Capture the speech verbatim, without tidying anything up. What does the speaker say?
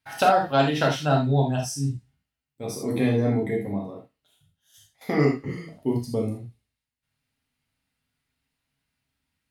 Acteur pour aller chercher dans le bois, merci. Aucun aime, aucun commentaire. Pauvre petit bonhomme.